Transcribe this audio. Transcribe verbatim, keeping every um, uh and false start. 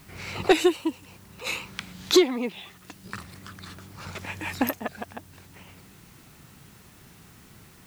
Give me that.